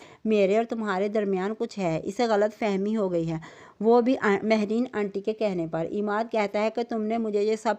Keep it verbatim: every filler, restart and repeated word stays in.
मेरे और तुम्हारे दरमियान कुछ है, इसे गलत फहमी हो गई है। वो भी महरीन आंटी के कहने पर। इमाद कहता है कि तुमने मुझे ये सब